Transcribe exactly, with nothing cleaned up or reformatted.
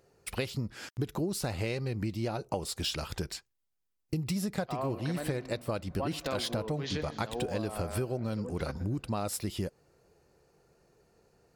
Sprechen mit großer Häme medial ausgeschlachtet. In diese Kategorie fällt etwa die Berichterstattung über aktuelle Verwirrungen oder mutmaßliche